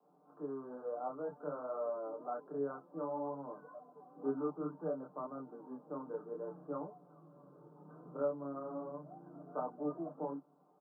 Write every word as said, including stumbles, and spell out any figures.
qu'avec euh, la création de l'autorité indépendante de gestion des élections, vraiment, ça a beaucoup compté.